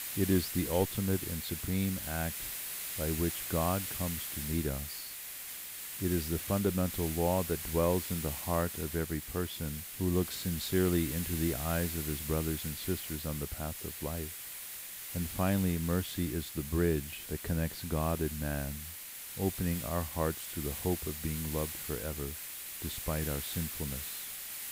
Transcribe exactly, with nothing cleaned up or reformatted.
It is the ultimate and supreme act by which God comes to meet us. It is the fundamental law that dwells in the heart of every person who looks sincerely into the eyes of his brothers and sisters on the path of life. And finally, mercy is the bridge that connects God and man, opening our hearts to the hope of being loved forever, despite our sinfulness.